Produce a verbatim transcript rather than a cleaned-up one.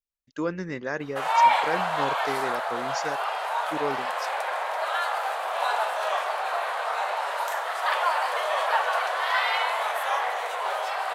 Se sitúan en el área central-norte de la provincia turolense.